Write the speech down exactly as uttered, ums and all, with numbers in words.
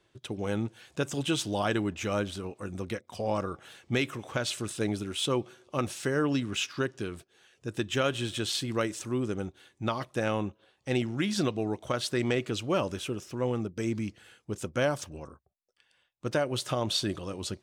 to win, that they'll just lie to a judge or they'll get caught or make requests for things that are so unfairly restrictive that the judges just see right through them and knock down any reasonable requests they make as well. They sort of throw in the baby with the bathwater. But that was Tom Siegel. That was like